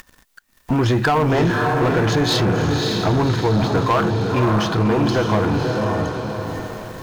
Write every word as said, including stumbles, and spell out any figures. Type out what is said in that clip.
Musicalment, la cançó és simple, amb un fons de cor i instruments de corda.